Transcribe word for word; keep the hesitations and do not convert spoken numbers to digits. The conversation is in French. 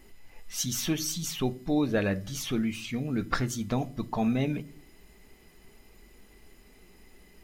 Si ceux-ci s'opposent à la dissolution, le président peut quand même